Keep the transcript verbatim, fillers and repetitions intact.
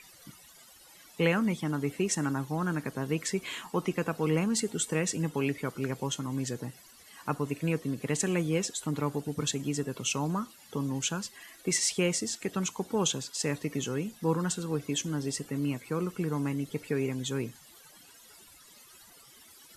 Πλέον έχει αναδυθεί σε έναν αγώνα να καταδείξει ότι η καταπολέμηση του στρες είναι πολύ πιο απλή από όσο νομίζετε. Αποδεικνύει ότι μικρές αλλαγές στον τρόπο που προσεγγίζετε το σώμα, το νου σας, τις σχέσεις και τον σκοπό σας σε αυτή τη ζωή μπορούν να σας βοηθήσουν να ζήσετε μια πιο ολοκληρωμένη και πιο ήρεμη ζωή.